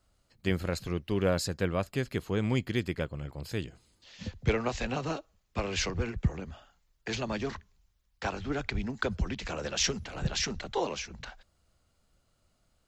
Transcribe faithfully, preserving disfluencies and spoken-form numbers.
De Infraestructuras Etel Vázquez, que fue moi crítica con el Concello. Pero no hace nada para resolver el problema. Es la mayor caradura que vi nunca en política, la de la Xunta, la de la Xunta, toda la Xunta.